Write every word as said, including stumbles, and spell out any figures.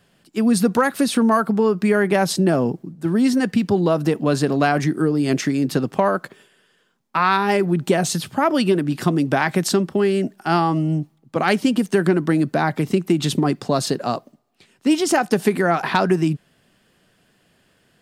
It was the breakfast remarkable at Be Our Guest? No. The reason that people loved it was it allowed you early entry into the park. I would guess it's probably going to be coming back at some point. Um, but I think if they're going to bring it back, I think they just might plus it up. They just have to figure out how do they